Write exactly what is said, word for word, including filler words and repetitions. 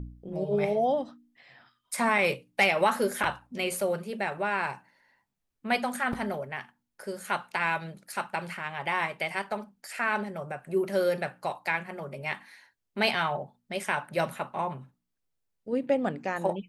โอ้งงไหม ใช่แต่ว่าคือขับในโซนที่แบบว่าไม่ต้องข้ามถนนอ่ะคือขับตามขับตามทางอ่ะได้แต่ถ้าต้องข้ามถนนแบบยูเทิร์นแบบเกาะกลางถนนอย่างเงี้ยไม่เอาไม่ขับยอมขับอ้อมอุ้ยเป็นเหมือนกันเพราะนี่